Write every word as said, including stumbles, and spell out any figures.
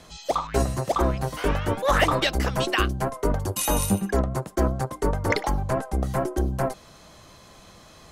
완벽합니다.